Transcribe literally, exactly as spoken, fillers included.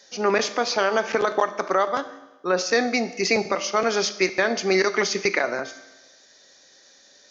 Només passaran a fer la quarta prova les cent vint-i-cinc persones aspirants millor classificades.